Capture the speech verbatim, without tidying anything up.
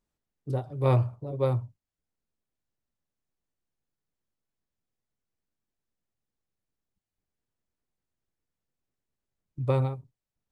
Dạ vâng, dạ vâng. Vâng ạ.